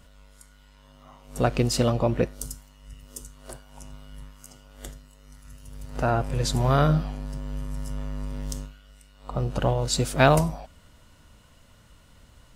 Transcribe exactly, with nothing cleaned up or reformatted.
plugin silang komplit. Kita pilih semua, Ctrl Shift L,